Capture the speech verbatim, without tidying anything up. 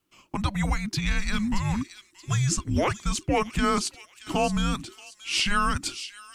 on W A T A in Boone. Please like this podcast, comment, share it,